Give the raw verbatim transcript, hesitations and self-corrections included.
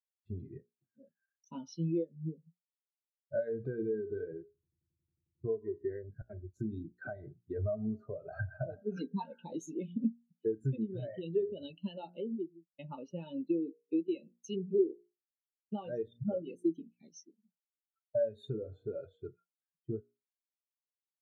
心里面，赏心悦目。哎，对对对，多给别人看，给自己看也蛮不错的，自己看也开心。对，自己看每天就可能看到，哎，比之前好像就有点进步，那那也是挺开心的。哎，是的，是的，是的，就